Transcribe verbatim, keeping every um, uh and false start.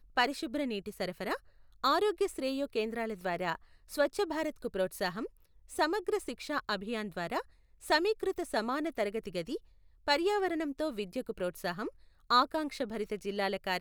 పరిశుభ్ర నీటి సరఫరా, ఆరోగ్య శ్రేయో కేంద్రాల ద్వారా స్వచ్ఛభారత్ కు ప్రోత్సాహం, సమగ్ర శిక్షా అభియాన్ ద్వారా సమీకృత సమాన తరగతి గది, పర్యావరణంతో విద్యకు ప్రోత్సాహం, ఆకాంక్ష భరిత జిల్లాల